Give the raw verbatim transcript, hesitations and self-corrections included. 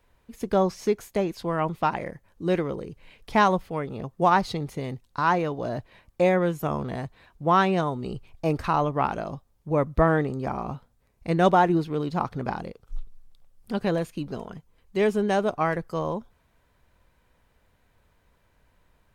Weeks ago, six states were on fire, literally. California, Washington, Iowa, Arizona, Wyoming, and Colorado were burning, y'all. And nobody was really talking about it. Okay, let's keep going. There's another article.